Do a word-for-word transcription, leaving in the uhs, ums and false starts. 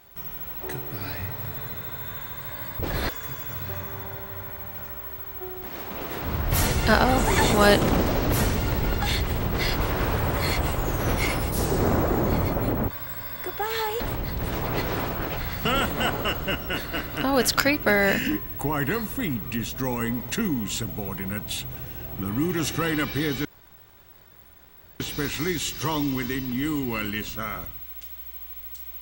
Goodbye. Uh-oh, what? Goodbye. Oh, it's Creeper. Quite a feat destroying two subordinates. The Ruder strain appears especially strong within you, Alyssa.